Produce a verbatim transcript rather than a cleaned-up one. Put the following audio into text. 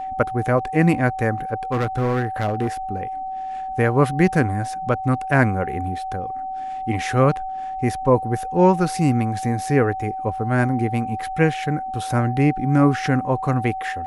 but without any attempt at oratorical display. There was bitterness, but not anger in his tone. In short, he spoke with all the seeming sincerity of a man giving expression to some deep emotion or conviction.